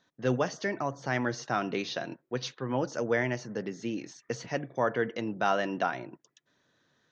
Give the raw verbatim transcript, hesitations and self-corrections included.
The Western Alzheimer's Foundation, which promotes awareness of the disease, is headquartered in Ballindine.